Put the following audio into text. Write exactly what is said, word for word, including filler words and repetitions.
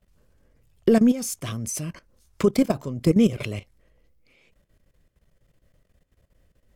La mia stanza poteva contenerle.